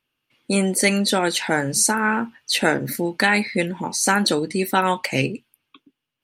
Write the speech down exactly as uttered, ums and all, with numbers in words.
現正在長沙長富街勸學生早啲返屋企